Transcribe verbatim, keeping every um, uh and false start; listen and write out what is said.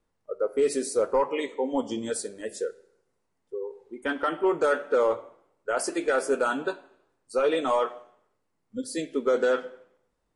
uh, the face is uh, totally homogeneous in nature. So we can conclude that uh, the acetic acid and xylene are mixing together